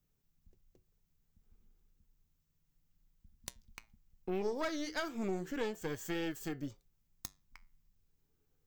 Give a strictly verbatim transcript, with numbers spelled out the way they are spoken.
Ngowa yi ahunu hwiren fɛfɛɛfɛ bi.